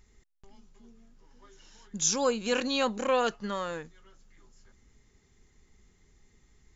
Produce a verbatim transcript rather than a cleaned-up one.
джой верни обратно